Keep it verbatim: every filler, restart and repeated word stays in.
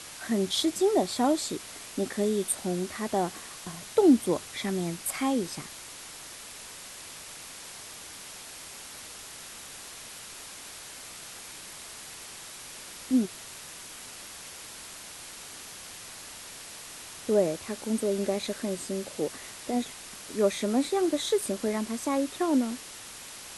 很吃惊的消息，你可以从他的呃动作上面猜一下。嗯，对，他工作应该是很辛苦，但是有什么样的事情会让他吓一跳呢？